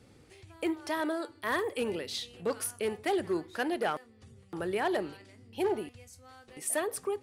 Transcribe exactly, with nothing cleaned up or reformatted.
in Tamil and English, books in Telugu, Kannada, Malayalam, Hindi, Sanskrit,